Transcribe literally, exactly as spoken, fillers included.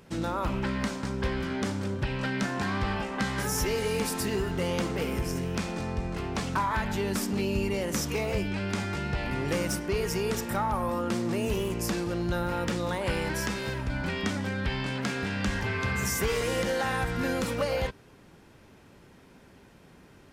No. The city's too damn busy. I just need an escape. This busy's calling me to another landscape. The city life moves way